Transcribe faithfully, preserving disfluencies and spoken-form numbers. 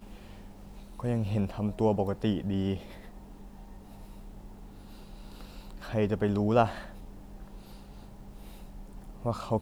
ก็ยังเห็นทำตัวปกติดีใครจะไปรู้ล่ะว่าเขา